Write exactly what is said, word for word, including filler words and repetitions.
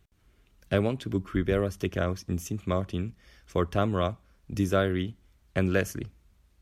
I want to book Rivera Steakhouse in Saint Martin for Tamra, Desiree, and Leslie.